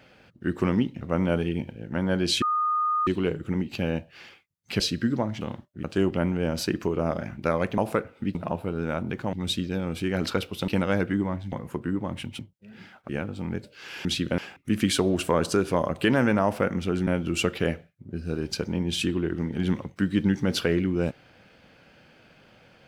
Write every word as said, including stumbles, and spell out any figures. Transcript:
økonomi. Hvordan er det, hvordan er det cirkulær økonomi kan, kan sige byggebranchen? Og det er jo blandt andet ved at se på, at der er, der er rigtig meget affald. Vi kan affaldet i verden. Det kommer man sige, det er jo cirka halvtreds procent genereret af byggebranchen for byggebranchen. Og ja, det er sådan lidt. Man sige, vi fik så ros for, at i stedet for at genanvende affald, men så ligesom, at du så kan hvad hedder det, tage den ind i cirkulær økonomi, og ligesom at bygge et nyt materiale ud af.